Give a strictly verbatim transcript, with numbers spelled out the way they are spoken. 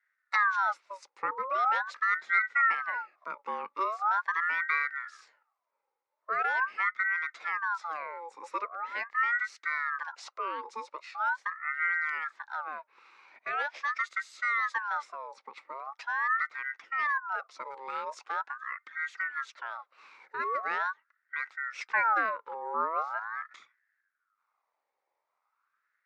This is probably much better for many, but there is method in my madness. What I'm hoping in eternal souls is that it will help me understand that experiences which love the other and the earth forever, and not focused as series of muscles which will turn within creative maps on the landscape of their personal history, and the real, mental, stronger, and more resilient.